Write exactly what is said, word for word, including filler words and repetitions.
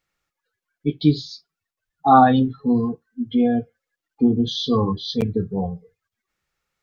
"It is I who dare to do so," said the boy.